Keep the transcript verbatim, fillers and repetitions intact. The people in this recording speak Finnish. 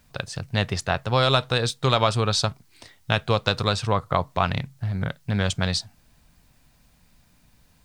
tai sieltä netistä. Että voi olla, että jos tulevaisuudessa näitä tuotteita tulisi ruokakauppaan, niin ne myös menisivät